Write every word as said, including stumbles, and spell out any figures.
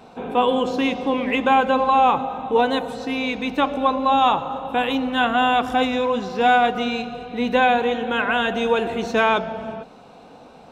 فأوصيكم عباد الله ونفسي بتقوى الله، فإنها خير الزاد لدار المعاد والحساب.